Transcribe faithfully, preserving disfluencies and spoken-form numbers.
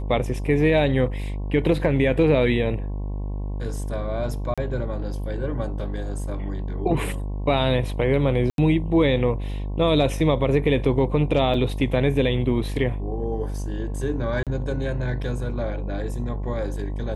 parce, es que ese año, ¿qué otros candidatos habían? Estaba Spider-Man, Spider-Man también está muy Uf, duro. pan, Spider-Man es muy bueno. No, lástima, parce, que le tocó contra los titanes de la industria. Uf, sí, sí, no, ahí no tenía nada que hacer, la verdad, y sí no puedo decir que la